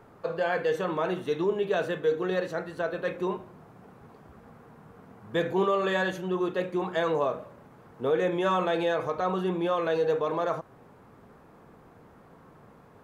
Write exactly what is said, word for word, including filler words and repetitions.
দেশের মানুষ যেদুন নাকি আছে বেগুন লেয়ারে শান্তির সাথে থাকুম বেগুন লেয়ারে সুন্দর করে থাকুম এং হর নইলে মিয়াও লাগে আর হতামুজি মিয়াও লাগে বর্মারে